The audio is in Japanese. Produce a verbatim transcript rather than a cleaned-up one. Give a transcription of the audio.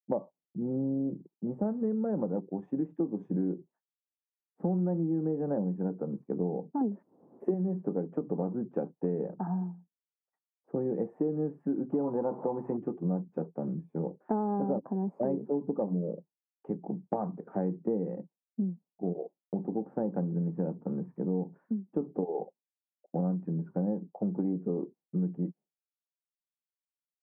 まあ、に、さんねんまえまではこう知る人ぞ知る、そんなに有名じゃないお店だったんですけど、はい、エスエヌエス とかでちょっとバズっちゃって、あそういう エスエヌエス 受けを狙ったお店にちょっとなっちゃったんですよ。あだから内装とかも結構バンって変えて、うん、こう男臭い感じの店だったんですけど、うん、ちょっとこうなんていうんですかね、コンクリート向き